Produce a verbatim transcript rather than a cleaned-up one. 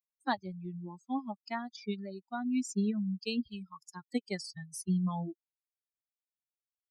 法人員和科學家處理關於使用機器學習的日常事務